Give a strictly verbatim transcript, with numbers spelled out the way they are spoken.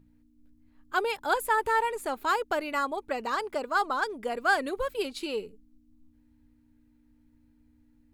અમે અસાધારણ સફાઈ પરિણામો પ્રદાન કરવામાં ગર્વ અનુભવીએ છીએ.